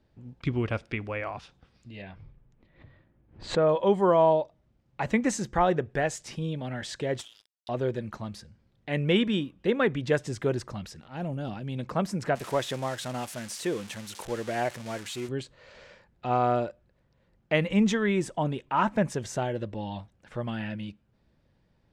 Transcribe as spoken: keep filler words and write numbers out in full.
people would have to be way off. Yeah. So overall, I think this is probably the best team on our schedule other than Clemson. And maybe they might be just as good as Clemson. I don't know. I mean, Clemson's got the question marks on offense too in terms of quarterback and wide receivers. Uh, and injuries on the offensive side of the ball for Miami